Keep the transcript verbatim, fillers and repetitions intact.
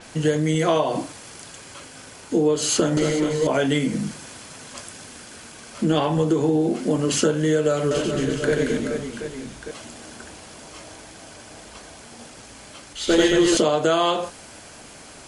जमीआ वस्समीउल अलीम नहमदुहु व नुसल्ली अला रसूलिल करीम सय्यदुस सादात